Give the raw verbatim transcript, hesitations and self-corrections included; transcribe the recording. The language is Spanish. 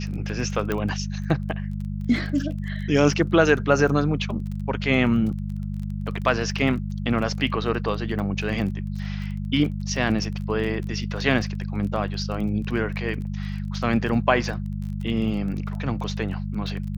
entonces estás de buenas. Digamos que placer, placer no es mucho, porque um, lo que pasa es que en horas pico sobre todo se llena mucho de gente y se dan ese tipo de, de situaciones que te comentaba. Yo estaba en Twitter que justamente era un paisa, eh, creo que era un costeño, no sé,